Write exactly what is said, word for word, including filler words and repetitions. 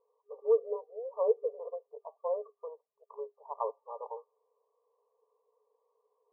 Obwohl Magie häufig mit Erfolg und die größte Herausforderung.